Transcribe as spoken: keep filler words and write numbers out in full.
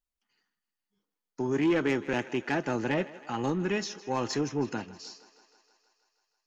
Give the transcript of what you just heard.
Podria haver practicat el dret a Londres o als seus voltants.